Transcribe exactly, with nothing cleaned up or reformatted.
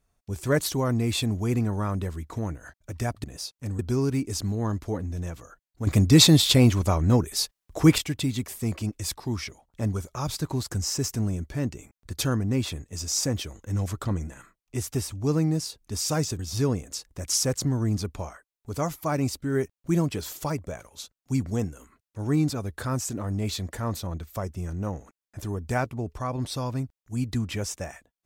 With threats to our nation waiting around every corner, adaptiveness and ability is more important than ever. When conditions change without notice, quick strategic thinking is crucial. And with obstacles consistently impending, determination is essential in overcoming them. It's this willingness, decisive resilience that sets Marines apart. With our fighting spirit, we don't just fight battles, we win them. Marines are the constant our nation counts on to fight the unknown. And through adaptable problem solving, we do just that.